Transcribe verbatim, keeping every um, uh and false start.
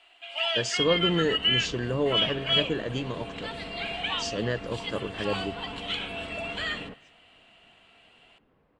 بس برضو م- مش اللي هو بحب الحاجات القديمة أكتر، التسعينات أكتر والحاجات دي.